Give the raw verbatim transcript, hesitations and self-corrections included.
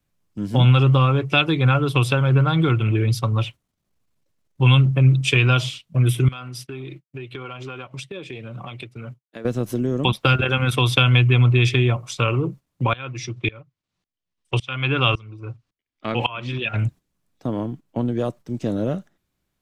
Hı hı. Onları davetlerde genelde sosyal medyadan gördüm diyor insanlar. Bunun hem şeyler, endüstri mühendisliğindeki öğrenciler yapmıştı ya şeyini, anketini. Evet, hatırlıyorum. Posterlere mi sosyal medya mı diye şey yapmışlardı. Bayağı düşüktü ya. Sosyal medya lazım bize. Abi O acil yani. tamam, onu bir attım kenara.